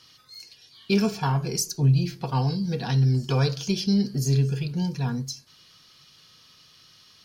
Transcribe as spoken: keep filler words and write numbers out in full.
Ihre Farbe ist olivbraun mit einem deutlichen silbrigen Glanz.